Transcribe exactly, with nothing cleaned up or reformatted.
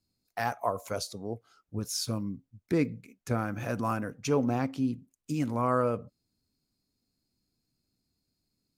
at our festival with some big time headliner, Joe Mackey, Ian Lara,